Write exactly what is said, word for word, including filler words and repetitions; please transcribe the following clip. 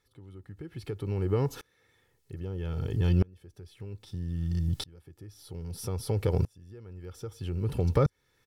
que vous occupez, puisqu'à Thonon-les-Bains, eh bien, il y a, il y a une manifestation qui, qui va fêter son cinq cent quarante-sixième anniversaire, si je ne me trompe pas.